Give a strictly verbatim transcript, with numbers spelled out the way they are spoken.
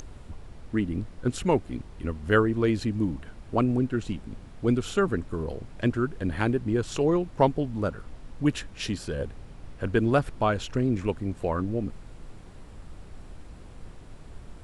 reading and smoking in a very lazy mood one winter's evening, when the servant girl entered and handed me a soiled, crumpled letter, which, she said, had been left by a strange-looking foreign woman.